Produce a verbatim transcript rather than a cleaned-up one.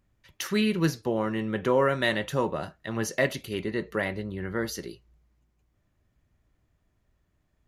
Tweed was born in Medora, Manitoba and was educated at Brandon University.